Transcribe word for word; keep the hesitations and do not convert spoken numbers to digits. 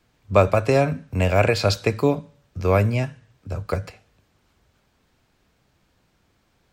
Bat-batean negarrez hasteko dohaina daukate.